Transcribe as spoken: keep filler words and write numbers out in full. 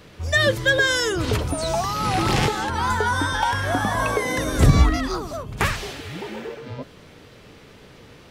Nose balloon!